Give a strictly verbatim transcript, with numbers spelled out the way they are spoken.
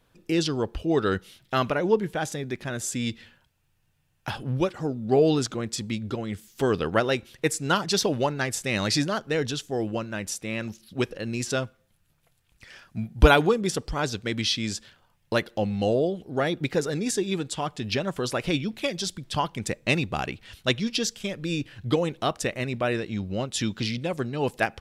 is a reporter, um, but I will be fascinated to kind of see what her role is going to be going further, right? Like, it's not just a one-night stand. Like, she's not there just for a one-night stand with Aneesa. But I wouldn't be surprised if maybe she's like a mole, right? Because Aneesa even talked to Jennifer. It's like, hey, you can't just be talking to anybody. Like, you just can't be going up to anybody that you want to, because you never know if that